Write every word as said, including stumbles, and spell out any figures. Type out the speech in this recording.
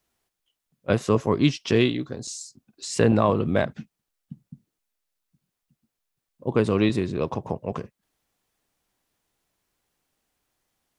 Right, so for each J, you can send out the map. Okay, so this is a Cocoon. Okay.